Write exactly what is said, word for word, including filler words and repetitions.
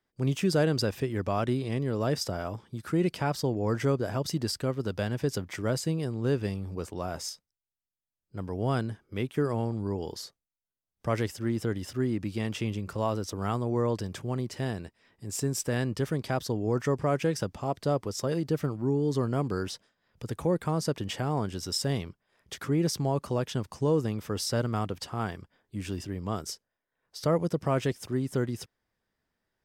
When you choose items that fit your body and your lifestyle, you create a capsule wardrobe that helps you discover the benefits of dressing and living with less. Number one, make your own rules. Project three thirty-three began changing closets around the world in twenty ten, and since then, different capsule wardrobe projects have popped up with slightly different rules or numbers, but the core concept and challenge is the same: to create a small collection of clothing for a set amount of time, usually three months. Start with the Project three thirty-three.